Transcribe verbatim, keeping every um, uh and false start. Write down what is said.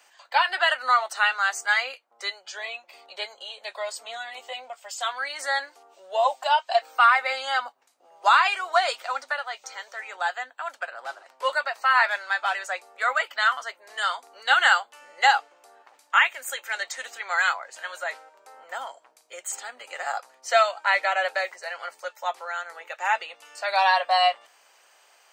Got into bed at a normal time last night. Didn't drink. Didn't eat a gross meal or anything. But for some reason, woke up at five a m wide awake. I went to bed at like ten thirty, eleven. I went to bed at eleven. I woke up at five and my body was like, you're awake now? I was like, no, no, no, no. I can sleep for another two to three more hours. And I was like, no. It's time to get up. So I got out of bed because I didn't want to flip-flop around and wake up Abby. So I got out of bed.